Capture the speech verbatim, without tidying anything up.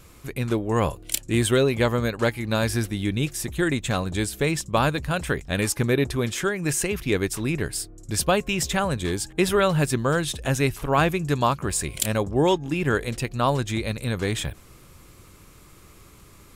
in the world. The Israeli government recognizes the unique security challenges faced by the country and is committed to ensuring the safety of its leaders. Despite these challenges, Israel has emerged as a thriving democracy and a world leader in technology and innovation.